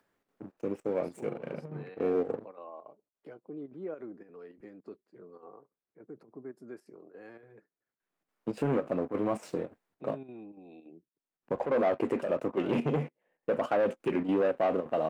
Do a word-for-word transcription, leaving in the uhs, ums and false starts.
本当にそうなんですよね。そうですね。だから逆にリアルでのイベントっていうのは逆に特別ですよね。印象にやっぱ残りますしね。うん。まあ、コロナ明けてから特にやっぱ流行ってる理由はやっぱあるのかな